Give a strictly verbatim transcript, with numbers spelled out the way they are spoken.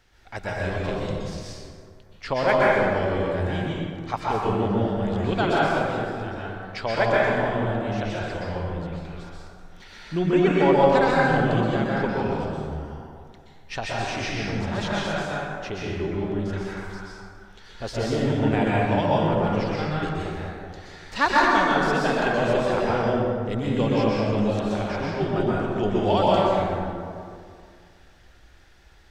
ادبیات نیست. چارک دنیای قدیم هفتاد و نه ممیز دو درصد، چارک دنیای شصت و چهار ممیز درصد. نمره بالاتر از نمره دیگر کل شصت و شش ممیز هشت درصد، چهل و دو ممیز هفت درصد. پس یعنی هنرها آمدنشون بهتره. طرح مدرسه در کلاس دهم، یعنی دانش آموزان سرشون اومدن دنبال کردن